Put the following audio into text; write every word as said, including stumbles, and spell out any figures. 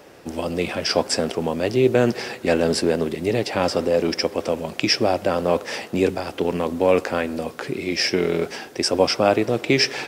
Van néhány sakkcentrum a megyében, jellemzően ugye Nyíregyháza, de erős csapata van Kisvárdának, Nyírbátornak, Balkánynak és Tiszavasvárinak is.